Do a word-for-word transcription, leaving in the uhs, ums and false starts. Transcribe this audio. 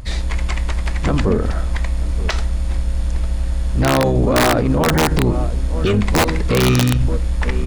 number. Now, uh, in order to input a